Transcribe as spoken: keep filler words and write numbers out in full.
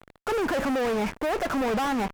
ก็มึงเคยขโมยไงกูก็จะขโมยบ้างไง